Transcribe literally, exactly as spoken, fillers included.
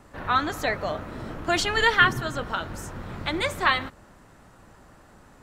on the circle, pushing with the half swizzle pumps. And this time,